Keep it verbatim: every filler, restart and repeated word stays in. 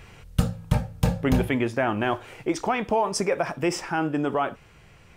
bring the fingers down. Now, it's quite important to get the, this hand in the right